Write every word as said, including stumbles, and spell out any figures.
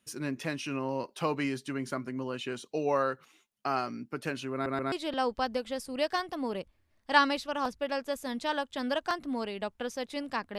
an intentional Toby is doing something malicious or um, potentially when I, when I जिल्हा उपाध्यक्ष सूर्यकांत मोरे, रामेश्वर हॉस्पिटलचे संचालक चंद्रकांत मोरे, doctor Sachin Kakade